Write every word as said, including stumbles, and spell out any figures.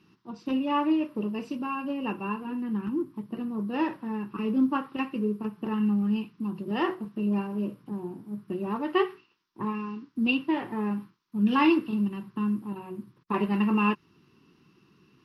ඔස්ට්‍රේලියාවේ පුරවැසිභාවය ලබා ගන්න නම් අතරම ඔබ ආයුධ පත්‍රයක් ඉදිරිපත් කරන්න ඕනේ නතුර ඔස්ට්‍රේලියාවේ ඔස්ට්‍රේලියාවට මේක ඔන්ලයින් එහෙම නැත්නම් පරිගණක